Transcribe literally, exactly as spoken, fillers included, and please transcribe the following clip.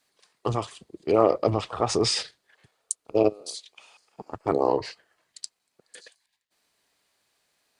einfach, ja, einfach krass ist. Äh, keine Ahnung.